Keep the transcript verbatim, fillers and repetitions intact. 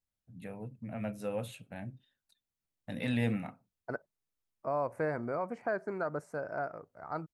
اتجوز ما ما اتزوجش، فاهم؟ يعني ايه اللي يمنع؟ انا اه فاهم، ما فيش حاجه تمنع، بس آه عندك